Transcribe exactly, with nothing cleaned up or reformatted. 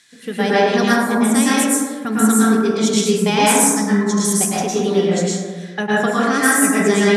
providing helpful insights from some of the industry's best and most respected leaders. Our podcasts are designed